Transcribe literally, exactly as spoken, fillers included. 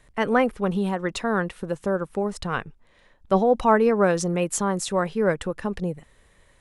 At length, when he had returned for the third or fourth time, the whole party arose and made signs to our hero to accompany them.